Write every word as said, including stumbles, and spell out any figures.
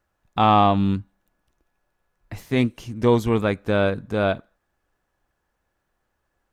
Um, I think those were like the the